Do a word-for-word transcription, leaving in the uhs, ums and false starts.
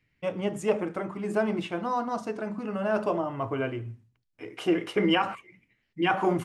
Mia, mia zia per tranquillizzarmi mi diceva no, no, stai tranquillo, non è la tua mamma quella lì. Eh, Che, che mi ha, mi ha confuso